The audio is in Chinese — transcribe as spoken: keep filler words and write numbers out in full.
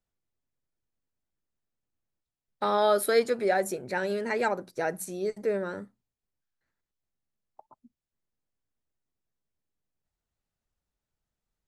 哦，所以就比较紧张，因为他要的比较急，对吗？